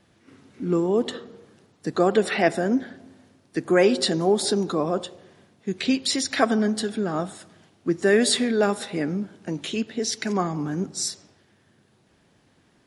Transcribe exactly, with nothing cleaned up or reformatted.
Lord, the God of heaven, the great and awesome God, who keeps his covenant of love with those who love him and keep his commandments,